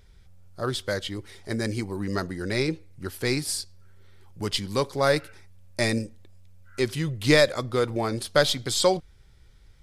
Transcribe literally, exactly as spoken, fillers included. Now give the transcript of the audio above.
I respect you. And then he will remember your name, your face, what you look like. And if you get a good one, especially, but so